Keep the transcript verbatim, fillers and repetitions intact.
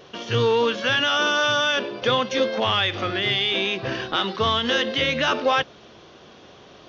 Susanna, don't you cry for me. I'm gonna dig up what